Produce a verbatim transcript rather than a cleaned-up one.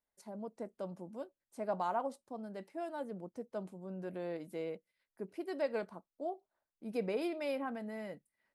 잘못했던 부분, 제가 말하고 싶었는데 표현하지 못했던 부분들을 이제 그 피드백을 받고, 이게 매일매일 하면은